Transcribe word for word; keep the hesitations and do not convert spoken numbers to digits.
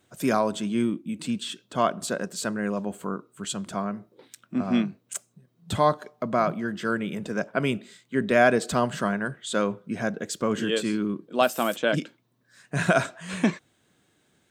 theology. You you teach taught at the seminary level for for some time. Mm-hmm. Um, talk about your journey into that. I mean, your dad is Tom Schreiner, so you had exposure to. Last time I checked. He,